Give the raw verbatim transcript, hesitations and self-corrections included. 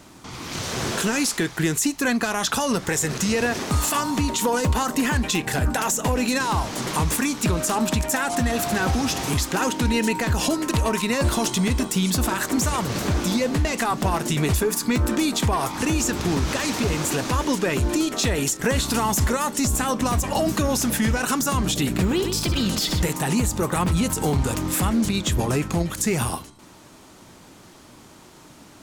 Kleins Göckli und Citroën Garage Koller präsentieren Fun Beach Volley Party Handschicken, das Original. Am Freitag und Samstag, zehnten und elften August, ist das Blausch-Turnier mit gegen hundert originell kostümierten Teams auf echtem Sand. Die Mega-Party mit fünfzig Meter Beachbar, Riesenpool, Geipi-Inseln, Bubble Bay, D Js, Restaurants, gratis Zeltplatz und grossem Feuerwerk am Samstag. Reach the Beach. Detailliertes Programm jetzt unter fun beach volley punkt c h.